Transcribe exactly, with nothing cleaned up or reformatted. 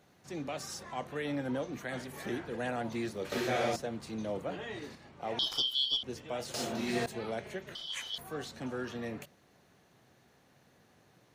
Bus operating in the Milton Transit fleet that ran on diesel, two thousand seventeen Nova. Uh, this bus was diesel to electric. First conversion in